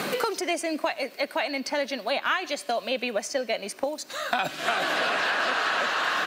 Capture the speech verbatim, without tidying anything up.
You come to this in quite a, quite an intelligent way. I just thought maybe we're still getting his post.